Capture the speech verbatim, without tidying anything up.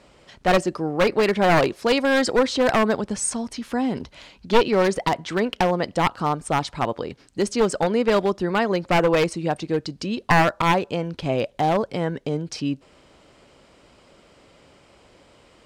That is a great way to try all eight flavors or share Element with a salty friend. Get yours at drinkelement.com slash probably. This deal is only available through my link, by the way, so you have to go to D R I N K L M N T